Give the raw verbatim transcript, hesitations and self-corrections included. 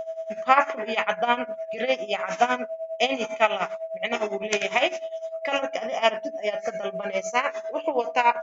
purple iyo cadaan gray iyo cadaan any color macnaha uu leeyahay kalarka aad aragtid ayaad ka dalbanaysaa wuxuu wataa